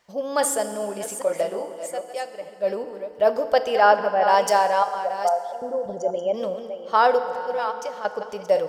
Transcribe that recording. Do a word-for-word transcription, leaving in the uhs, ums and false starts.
ಹುಮ್ಮಸ್ಸನ್ನು ಉಳಿಸಿಕೊಳ್ಳಲು ಸತ್ಯಾಗ್ರಹಿಗಳು ರಘುಪತಿ ರಾಘವ ರಾಜ ರಾಮ ರಾಜ ಹಿಂದೂ ಭಜನೆಯನ್ನು ಹಾಡುತ್ತಾ ಹಾಕುತ್ತಿದ್ದರು.